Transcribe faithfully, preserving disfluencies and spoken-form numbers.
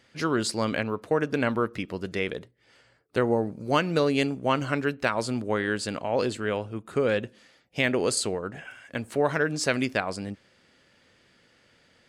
Jerusalem and reported the number of people to David. There were one million one hundred thousand warriors in all Israel who could handle a sword, and four hundred seventy thousand in